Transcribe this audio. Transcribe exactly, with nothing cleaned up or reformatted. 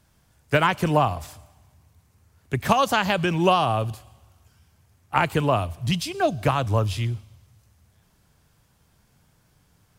then I can love. Because I have been loved, I can love. Did you know God loves you?